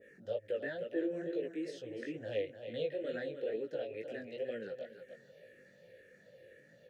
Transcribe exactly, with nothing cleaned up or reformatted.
धबधब्यांक पुरवण करपी सुरुली न्हंय मेघमलाई पर्वतरांगेंतल्यान निर्माण जाता.